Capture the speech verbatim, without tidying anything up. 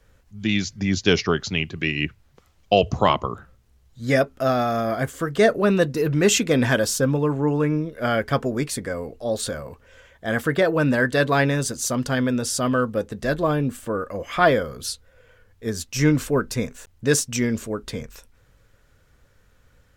these these districts need to be all proper. Yep. Uh, I forget when the Michigan had a similar ruling uh, a couple weeks ago also. And I forget when their deadline is. It's sometime in the summer, but the deadline for Ohio's is June fourteenth. This June fourteenth.